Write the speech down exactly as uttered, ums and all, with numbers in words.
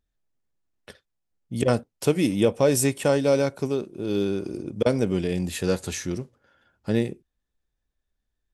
Ya tabii yapay zeka ile alakalı e, ben de böyle endişeler taşıyorum. Hani